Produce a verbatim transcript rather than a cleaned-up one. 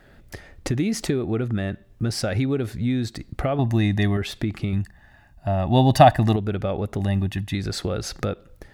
To these two, it would have meant Messiah. He would have used, probably they were speaking, uh, well, we'll talk a little bit about what the language of Jesus was, but